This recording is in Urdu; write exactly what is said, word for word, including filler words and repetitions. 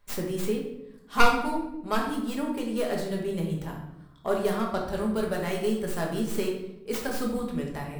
صدی سے ہانگ کانگ ماہی گیروں کے لیے اجنبی نہیں تھا اور یہاں پتھروں پر بنائی گئی تصاویر سے اس کا ثبوت ملتا ہے۔